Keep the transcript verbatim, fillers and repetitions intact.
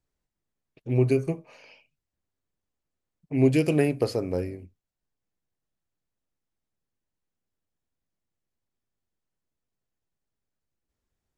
मुझे तो मुझे तो नहीं पसंद आई।